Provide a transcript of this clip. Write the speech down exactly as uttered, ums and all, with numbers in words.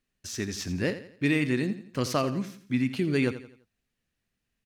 serisinde bireylerin tasarruf, birikim ve yatırım